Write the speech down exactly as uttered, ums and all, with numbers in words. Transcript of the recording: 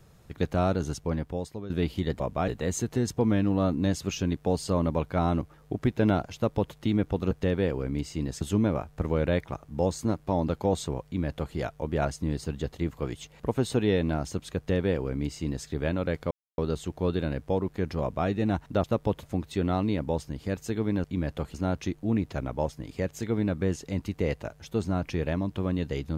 Sekretara za spoljne poslove dve hiljade desete spomenula nesvršeni posao na Balkanu. Upitana šta pod time podra te ve u emisiji ne razumeva, prvo je rekla Bosna, pa onda Kosovo i Metohija, objasnio je Srđa Trivković. Profesor je na Srpska te ve u emisiji Neskriveno rekao da su kodirane poruke Joea Bajdena da šta pod funkcionalnija Bosna i Hercegovina i Metohija znači unitarna Bosna i Hercegovina bez entiteta, što znači remontovanje Dejtonskog